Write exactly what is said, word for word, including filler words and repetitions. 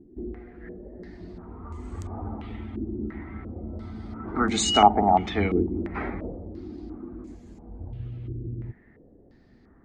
We're just stopping on two.